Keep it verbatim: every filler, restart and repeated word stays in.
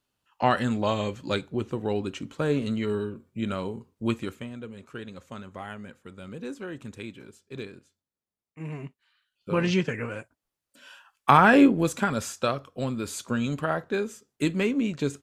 are in love like with the role that you play, and you're, you know, with your fandom and creating a fun environment for them, it is very contagious. It is. Mm-hmm. So, what did you think of it? I was kind of stuck on the screen practice. It made me just